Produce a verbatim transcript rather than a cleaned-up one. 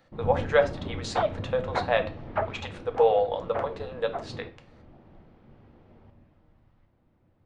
But what address did he receive for Turtle's head, which did for the ball on the pointed end of the stick?